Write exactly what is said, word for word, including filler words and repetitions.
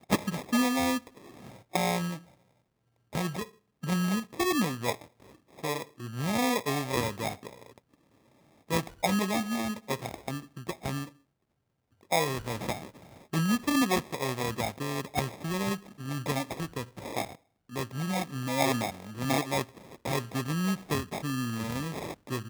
accumulate, and the, the problem is that for well over a decade, like, on the one hand, okay, and, and all of those things, when you've been in the work for over a decade, I feel like you don't pick up the set. Like, you want more money. You're not like, I've given you thirteen years, give